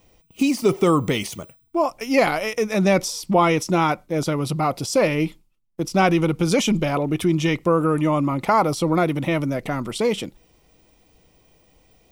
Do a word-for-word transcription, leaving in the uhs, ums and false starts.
He's the third baseman. Well, yeah, and that's why it's not, as I was about to say, it's not even a position battle between Jake Burger and Yoan Moncada, so we're not even having that conversation.